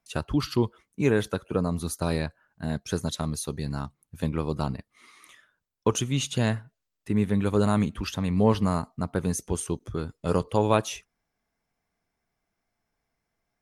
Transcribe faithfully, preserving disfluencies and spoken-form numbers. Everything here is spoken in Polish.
tłuszczu i reszta, która nam zostaje, przeznaczamy sobie na węglowodany. Oczywiście tymi węglowodanami i tłuszczami można na pewien sposób rotować.